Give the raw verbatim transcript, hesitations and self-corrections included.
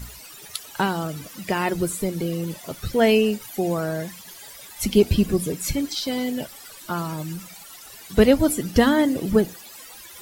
um, God was sending a plague for to get people's attention, um, but it was done with